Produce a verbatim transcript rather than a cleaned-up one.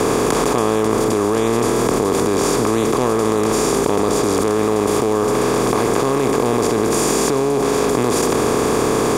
time, the ring with this Greek ornaments, almost is very known for iconic, almost if it's so